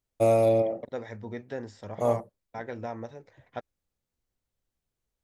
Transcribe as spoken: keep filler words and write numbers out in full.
اه. ده بحبه جدا الصراحة. اه. العجل ده عامة.